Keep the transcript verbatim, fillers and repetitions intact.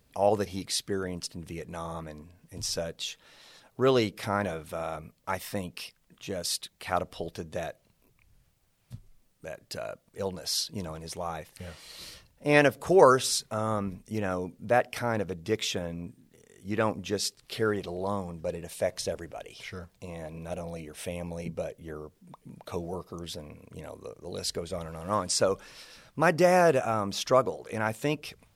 all that he experienced in Vietnam and, and such really kind of, um, I think, just catapulted that that uh, illness, you know, in his life. Yeah. And of course, um, you know, that kind of addiction, you don't just carry it alone, but it affects everybody. Sure. And not only your family, but your coworkers, and, you know, the, the list goes on and on and on. So my dad um, struggled, and I think